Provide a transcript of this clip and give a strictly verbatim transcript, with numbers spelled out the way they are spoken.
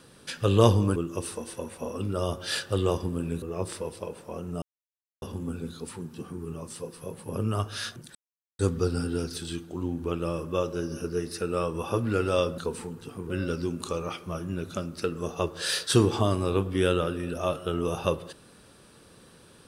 اللهم العفو فاعف عنا اللهم انك العفو فاعف عنا اللهم انك عفو تحب العفو فاعف عنا ربنا لا تزغ قلوبنا بعد إذ هديتنا وهب لنا من لدنك من لدنك رحمة إنك أنت الوهاب سبحان ربي العلي الأعلى الوهاب.